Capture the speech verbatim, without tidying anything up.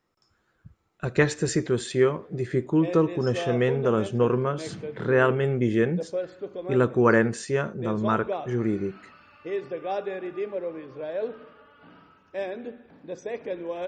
Aquesta situació dificulta el coneixement de les normes realment vigents i la coherència del marc jurídic.